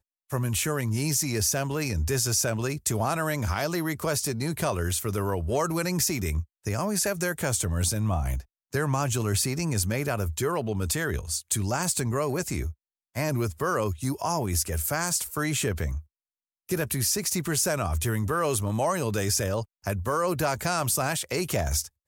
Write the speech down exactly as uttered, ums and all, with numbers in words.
From ensuring easy assembly and disassembly to honoring highly requested new colors for their award-winning seating, they always have their customers in mind. Their modular seating is made out of durable materials to last and grow with you. And with Burrow, you always get fast, free shipping. Get up to sixty percent off during Burrow's Memorial Day sale at burrow.com slash ACAST.